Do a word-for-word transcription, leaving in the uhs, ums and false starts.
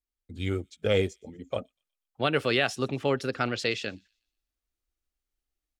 with you today. It's going to be fun. Wonderful. Yes. Looking forward to the conversation.